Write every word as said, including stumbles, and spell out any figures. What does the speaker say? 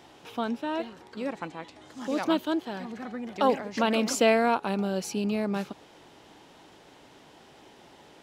Fun fact? Yeah, you got a fun fact. Come on, what's my one. fun fact? Oh, we gotta bring it in. Oh, my name's Sarah. I'm a senior. My fun